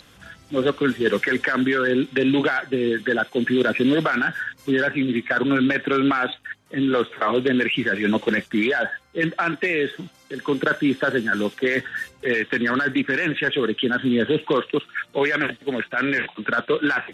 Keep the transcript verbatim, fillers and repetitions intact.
no se consideró que el cambio del, del lugar, de, de la configuración urbana, pudiera significar unos metros más en los trabajos de energización o conectividad. En, ante eso, el contratista señaló que eh, tenía unas diferencias sobre quién asumía esos costos. Obviamente, como están en el contrato, las